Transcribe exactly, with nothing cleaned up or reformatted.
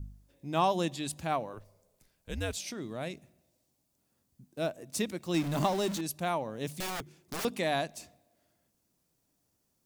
knowledge is power. And that's true, right? Uh, typically, knowledge is power. If you look at